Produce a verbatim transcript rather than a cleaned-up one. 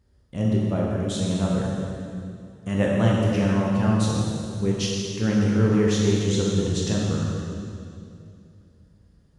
ended by producing another. And at length the General Council, which, during the earlier stages of the distemper,